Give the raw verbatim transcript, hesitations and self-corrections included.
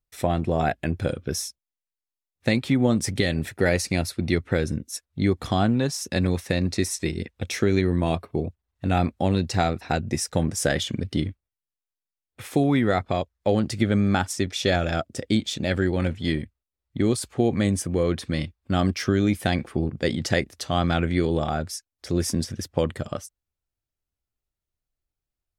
find light and purpose. Thank you once again for gracing us with your presence. Your kindness and authenticity are truly remarkable, and I'm honoured to have had this conversation with you. Before we wrap up, I want to give a massive shout out to each and every one of you. Your support means the world to me, and I'm truly thankful that you take the time out of your lives to listen to this podcast.